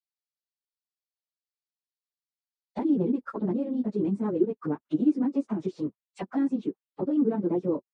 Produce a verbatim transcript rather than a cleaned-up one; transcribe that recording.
タリー・ウェルベックことダニエル・ニーたちメンサー・ウェルベックは、イギリス・マンチェスター出身、サッカー選手、元イングランド代表、